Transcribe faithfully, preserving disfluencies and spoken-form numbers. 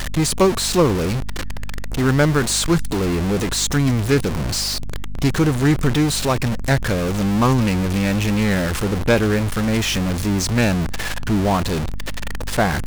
He spoke slowly. He remembered swiftly and with extreme vividness. He could have reproduced like an echo the moaning of the engineer for the better information of these men who wanted fact.